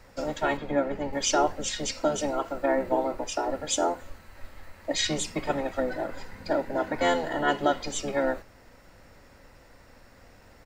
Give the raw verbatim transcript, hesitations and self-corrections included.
and trying to do everything herself, is she's closing off a very vulnerable side of herself that she's becoming afraid of to open up again, and I'd love to see her